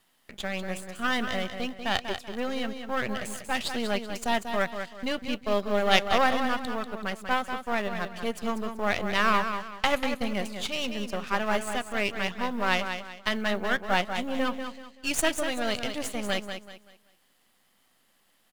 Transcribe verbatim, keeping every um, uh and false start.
during this time, and I think that it's really important, especially like you said, for new people who are like, oh, I didn't have to work with my spouse before, I didn't have kids home before, and now everything has changed, and so how do I separate my home life and my work life? And you know, you said something really interesting, like